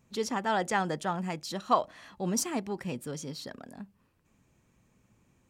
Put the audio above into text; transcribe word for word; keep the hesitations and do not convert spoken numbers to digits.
觉察到了这样的状态之后，我们下一步可以做些什么呢？